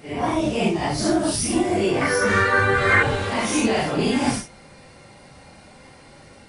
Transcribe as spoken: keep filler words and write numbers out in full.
Vale, en tan solo siete días. Así las rodillas